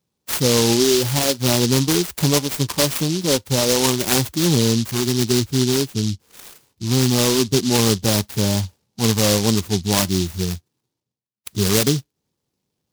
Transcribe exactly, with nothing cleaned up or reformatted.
So we have uh, the members come up with some questions that uh, they wanted to ask you, and so we're going to go through this and learn a little bit more about uh, one of our wonderful bloggers here. You ready?